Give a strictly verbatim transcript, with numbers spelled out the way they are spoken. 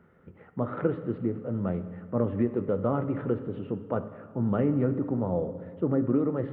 Maar Christus leef in my, maar ons weet ook dat daardie Christus is op pad om my en jou te kom haal. So my broer en my